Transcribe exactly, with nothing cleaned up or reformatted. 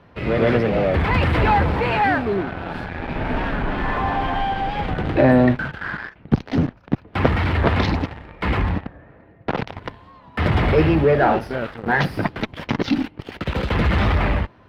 Where does it go? Face your fear! Uh... eighty red out. Nice.